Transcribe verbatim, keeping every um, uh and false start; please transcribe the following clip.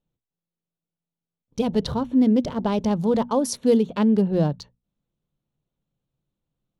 Der betroffene Mitarbeiter wurde ausführlich angehört.